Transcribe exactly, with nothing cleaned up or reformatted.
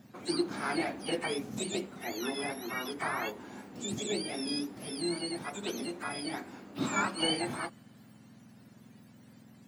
สินค้าเนี่ยได้ไปฟิตเนสของโรงแรมมาหรือเปล่าที่ฟิตเนสเนี่ยมีเทรนเนอร์ด้วยนะครับถ้าเกิดไม่ได้ไปเนี่ยพลาดเลยนะครับ